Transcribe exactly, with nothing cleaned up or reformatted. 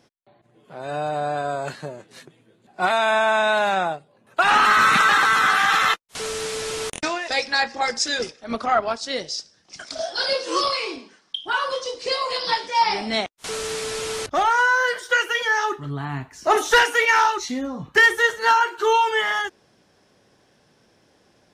Ah. Ah. Ah. Do it. Fake Knife Part Two. Hey, McCart, watch this. Look at you. Why would you kill him like that? Your neck. Oh, I'm stressing out. Relax. I'm stressing out. Chill. This is not cool, man.